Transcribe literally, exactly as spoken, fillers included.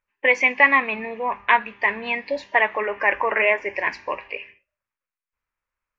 Presentan a menudo aditamentos para colocar correas de transporte.